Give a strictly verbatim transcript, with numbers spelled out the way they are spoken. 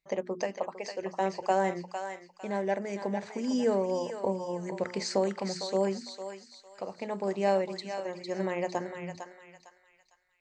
terapeuta y capaz que solo estaba enfocada en, en hablarme de cómo fui o, o de por qué soy como soy. Capaz que no podría haber hecho esa transición de manera tan,